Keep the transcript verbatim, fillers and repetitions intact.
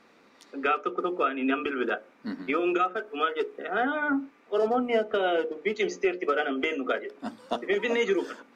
gaaf tokko tokko ani nan bilbila yoon gaafadhu maal jette ah oromoonni akka dubbii cimsteerti baran hin beeknu kaa jedhe finfinnee jiru